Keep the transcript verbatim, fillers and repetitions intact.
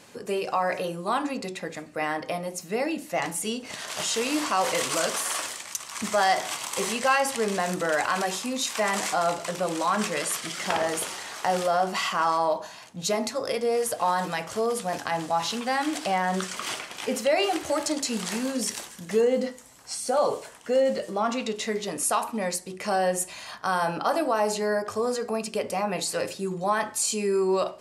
They are a laundry detergent brand and it's very fancy. I'll show you how it looks. But if you guys remember, I'm a huge fan of the Laundress because I love how gentle it is on my clothes when I'm washing them. And it's very important to use good soap, good laundry detergent softeners, because um, otherwise your clothes are going to get damaged. So if you want to